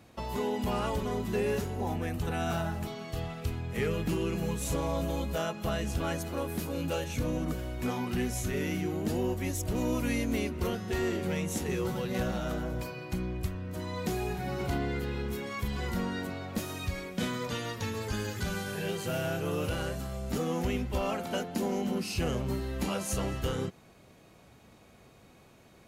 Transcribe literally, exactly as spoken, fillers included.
Pro mal não ter como entrar. Eu durmo o sono da paz mais profunda, juro. Não receio o obscuro e me protejo em seu olhar. Rezar, orar, não importa como chamo, mas são tantos